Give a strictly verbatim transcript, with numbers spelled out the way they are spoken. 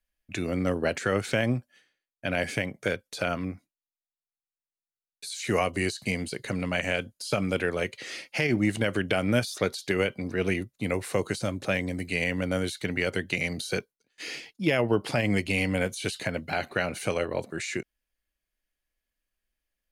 doing the retro thing. And I think that um, there's a few obvious schemes that come to my head. Some that are like, hey, we've never done this. Let's do it and really, you know, focus on playing in the game. And then there's going to be other games that, yeah, we're playing the game and it's just kind of background filler while we're shooting.